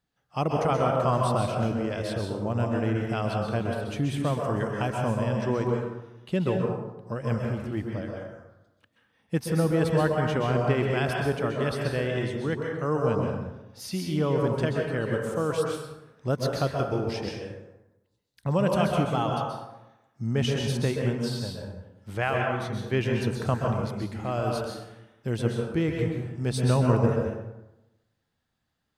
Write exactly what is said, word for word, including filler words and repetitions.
Audibletrial dot com slash no B S. Over one hundred eighty thousand titles to choose from for your iPhone, Android, Kindle, or M P three player. It's the No B S Marketing Show. I'm Dave Mastovich. Our guest today is Rick Irwin, C E O of IntegraCare. But first, let's cut the bullshit. I want to talk to you about mission statements and values and visions of companies, because there's a big misnomer that